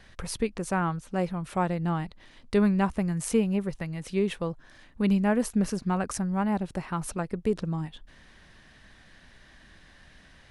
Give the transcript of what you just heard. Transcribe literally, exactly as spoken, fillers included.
Prospector's Arms late on Friday night, doing nothing and seeing everything as usual, when he noticed Missus Mullockson run out of the house like a bedlamite.